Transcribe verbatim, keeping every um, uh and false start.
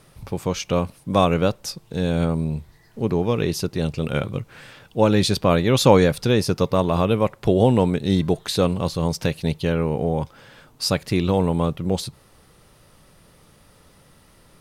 på första varvet. Um, och då var racet egentligen över. Och Aleix Espargaro sa ju efter racet att alla hade varit på honom i boxen, alltså hans tekniker, och, och sagt till honom att du måste